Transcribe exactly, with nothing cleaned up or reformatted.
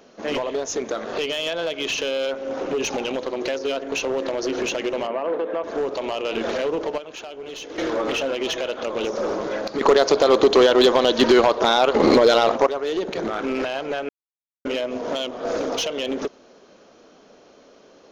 Igen. Valamilyen szinten? Igen, jelenleg is, úgy is mondjam, mondhatom, kezdőjátékosa voltam az ifjúsági román válogatottnak, voltam már velük Európa-bajnokságon is, és jelenleg is kerettag vagyok. Mikor játszottál ott utoljára, ugye van egy időhatár, vagy állampolgár vagy egyébként már? Nem, nem, semmilyen, semmilyen